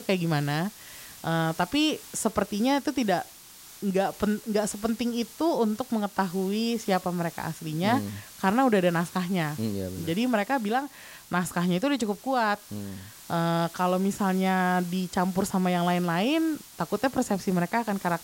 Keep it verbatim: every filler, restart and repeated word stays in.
kayak gimana. Uh, tapi sepertinya itu tidak nggak nggak sepenting itu untuk mengetahui siapa mereka aslinya, hmm. karena udah ada naskahnya. Hmm, iya jadi mereka bilang naskahnya itu udah cukup kuat. Hmm. Uh, kalau misalnya dicampur sama yang lain-lain, takutnya persepsi mereka akan karakter